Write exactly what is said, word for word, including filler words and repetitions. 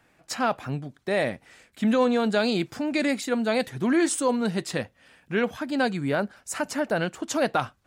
차 방북 때 김정은 위원장이 이 풍계리 핵실험장에 되돌릴 수 없는 해체를 확인하기 위한 사찰단을 초청했다.